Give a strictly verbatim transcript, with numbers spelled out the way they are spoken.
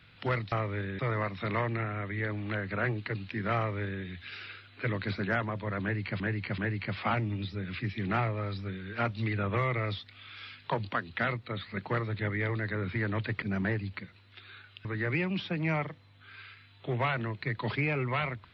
puerta de, de Barcelona había una gran cantidad de, de lo que se llama por América, América, América fans, de aficionadas, de admiradoras, con pancartas. Recuerdo que había una que decía no te en América. Y había un señor cubano que cogía el barco